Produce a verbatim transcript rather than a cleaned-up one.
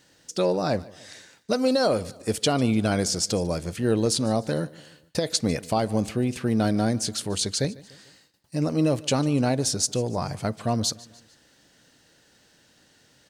still alive. Let me know if, if Johnny Unitas is still alive. If you're a listener out there, text me at five one three, three nine nine, six four six eight and let me know if Johnny Unitas is still alive. I promise.